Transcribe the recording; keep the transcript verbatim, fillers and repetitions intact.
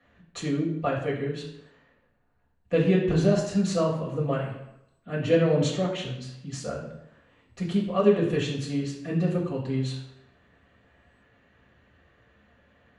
Two, by figures, that he had possessed himself of the money, on general instructions, he said, to keep other deficiencies and difficulties